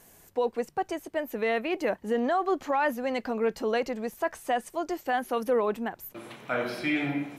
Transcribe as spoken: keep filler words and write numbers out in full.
Spoke with participants via video, the Nobel Prize winner congratulated with successful defense of the roadmaps. I've seen